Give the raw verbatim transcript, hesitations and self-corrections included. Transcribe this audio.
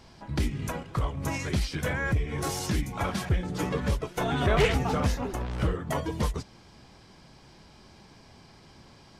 Conversation and Hennessy. I've been to the motherfucking heard motherfuckers.